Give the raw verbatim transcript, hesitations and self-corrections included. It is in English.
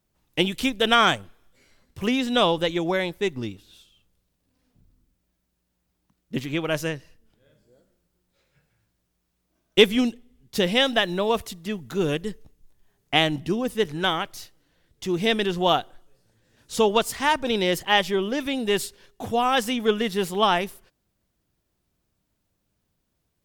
and you keep the nine, please know that you're wearing fig leaves. Did you hear what I said? If you, to him that knoweth to do good and doeth it not, to him it is what? So what's happening is, as you're living this quasi-religious life,